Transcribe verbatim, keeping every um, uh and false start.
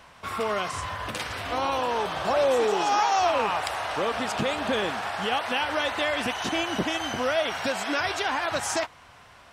For us. Oh, oh. Broke his kingpin. Yep, that right there is a kingpin break. Does Nyjah have a second?